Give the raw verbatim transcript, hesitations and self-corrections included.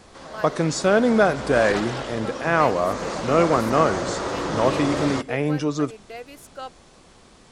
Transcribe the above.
But concerning that day and hour, no one knows, not even the angels of